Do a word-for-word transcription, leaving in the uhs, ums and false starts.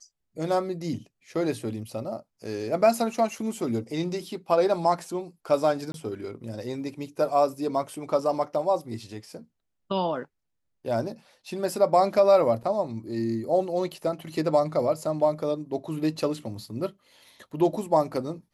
önemli değil. Şöyle söyleyeyim sana. Ee, ya ben sana şu an şunu söylüyorum. Elindeki parayla maksimum kazancını söylüyorum. Yani elindeki miktar az diye maksimum kazanmaktan vaz mı geçeceksin? Doğru. Yani şimdi mesela bankalar var, tamam mı? Ee, on on iki tane Türkiye'de banka var. Sen bankaların dokuzunda hiç çalışmamışsındır. Bu dokuz bankanın